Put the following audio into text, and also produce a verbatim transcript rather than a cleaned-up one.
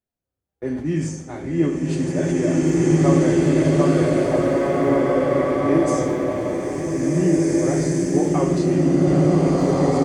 And these are real issues that we are encountering. It's need for us to go out here.